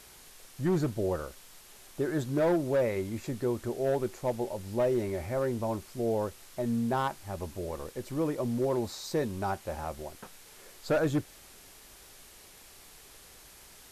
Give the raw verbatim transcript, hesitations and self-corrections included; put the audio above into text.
Use a border. There is no way you should go to all the trouble of laying a herringbone floor and not have a border. It's really a mortal sin not to have one. So as you